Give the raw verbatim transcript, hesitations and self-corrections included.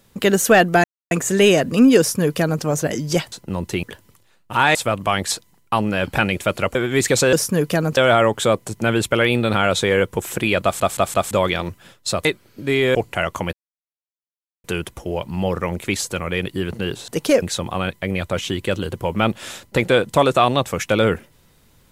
Eller Swedbanks ledning just nu kan inte vara sådär jätte... Någonting. Nej, Swedbanks penningtvättrapport. Vi ska säga just nu kan inte det här också att när vi spelar in den här så är det på fredag dagen. Så att det är bort här har kommit ut på morgonkvisten och det är givetvis det som Agneta har kikat lite på. Men tänkte ta lite annat först, eller hur?